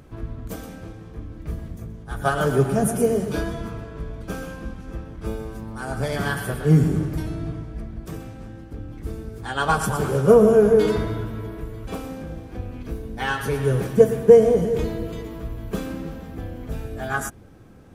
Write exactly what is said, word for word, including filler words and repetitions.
I followed your casket. I came after you. And I watched while you lowered down to your deathbed. And I